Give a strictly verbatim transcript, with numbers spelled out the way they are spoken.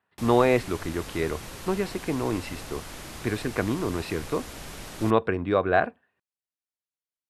No es lo que yo quiero. No, ya sé que no, insisto. Pero es el camino, ¿no es cierto? ¿Uno aprendió a hablar?